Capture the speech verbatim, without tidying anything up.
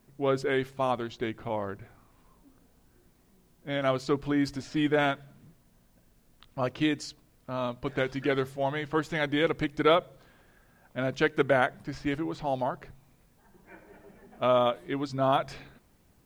was a Father's Day card. And I was so pleased to see that. My kids uh, put that together for me. First thing I did, I picked it up, and I checked the back to see if it was Hallmark. Uh, it was not.